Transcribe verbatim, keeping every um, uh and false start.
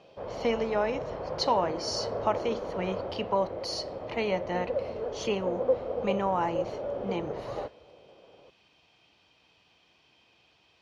Theuluoedd, toes, porthaethwy, cibots, rhaeadr, lliw, minoaidd, nymff.